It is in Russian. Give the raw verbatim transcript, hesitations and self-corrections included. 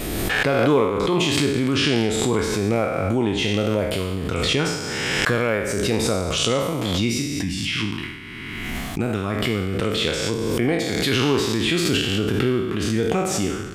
так дорого, в том числе превышение скорости на более чем на два километра в час, карается тем самым штрафом в десять тысяч рублей. На два километра в час. Вот понимаете, как тяжело себя чувствуешь, когда ты привык плюс девятнадцать ехать.